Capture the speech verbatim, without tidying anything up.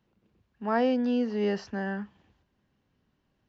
майя неизвестная